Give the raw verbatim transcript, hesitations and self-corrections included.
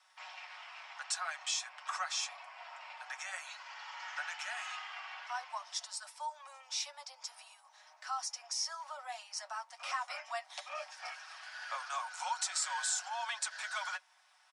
A time ship crashing, and again, and again. I watched as the full moon shimmered into view, casting silver rays about the cabin when... Oh no, Vortis are swarming to pick over the...